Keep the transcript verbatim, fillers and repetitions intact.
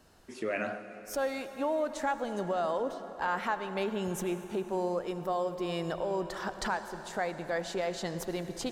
Joanna. So you're travelling the world, uh, having meetings with people involved in all t- types of trade negotiations, but in particular